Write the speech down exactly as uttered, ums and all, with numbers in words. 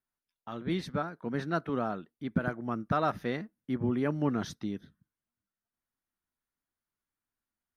El bisbe, com és natural i per augmentar la fe, hi volia un monestir.